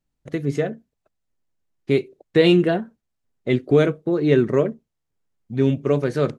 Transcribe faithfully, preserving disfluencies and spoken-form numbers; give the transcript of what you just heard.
artificial que tenga el cuerpo y el rol de un profesor.